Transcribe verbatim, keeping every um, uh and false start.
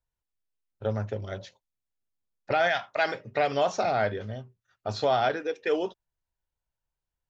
Para matemático. Para a nossa área, né? A sua área deve ter outro